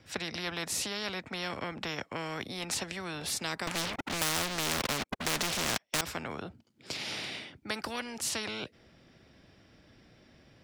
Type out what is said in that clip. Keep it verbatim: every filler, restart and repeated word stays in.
fordi lige om lidt siger jeg lidt mere om det, og i interviewet snakker vi meget mere om, hvad det her er for noget. Men grunden til,